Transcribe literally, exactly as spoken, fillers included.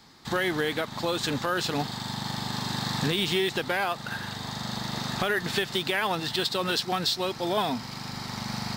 spray rig up close and personal, and he's used about one hundred fifty gallons just on this one slope alone.